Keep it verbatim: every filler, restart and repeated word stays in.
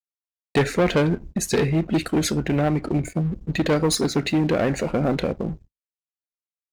Der Vorteil ist der erheblich größere Dynamikumfang und die daraus resultierende einfache Handhabung.